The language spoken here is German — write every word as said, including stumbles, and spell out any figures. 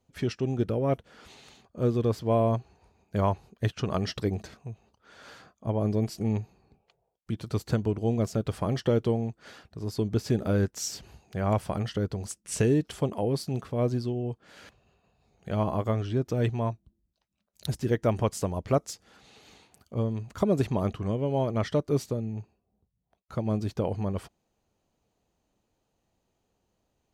vier Stunden gedauert. Also das war ja echt schon anstrengend. Aber ansonsten bietet das Tempodrom ganz nette Veranstaltungen. Das ist so ein bisschen als ja Veranstaltungszelt von außen quasi so ja arrangiert, sag ich mal. Ist direkt am Potsdamer Platz. Ähm, kann man sich mal antun. Ne? Wenn man in der Stadt ist, dann kann man sich da auch mal eine